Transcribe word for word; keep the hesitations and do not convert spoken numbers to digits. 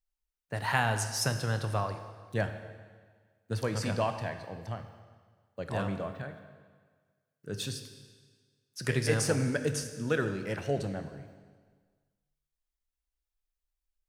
that has sentimental value. Yeah. That's why you okay. see dog tags all the time. Like yeah. Army dog tag. It's just... It's a good example. It's, a, it's literally, it holds a memory.